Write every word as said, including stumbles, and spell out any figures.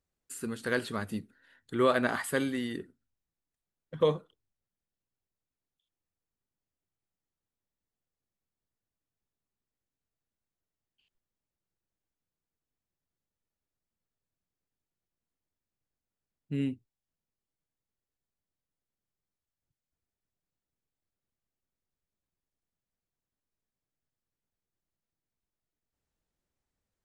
بس ما اشتغلش مع تيم، اللي هو انا احسن لي. اه. امم.